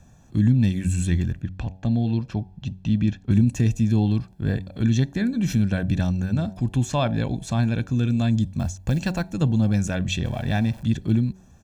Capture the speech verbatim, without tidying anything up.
ölümle yüz yüze gelir. Bir patlama olur, çok ciddi bir ölüm tehdidi olur ve öleceklerini düşünürler bir anlığına. Kurtulsa bile o sahneler akıllarından gitmez. Panik Atak'ta da buna benzer bir şey var. Yani bir ölüm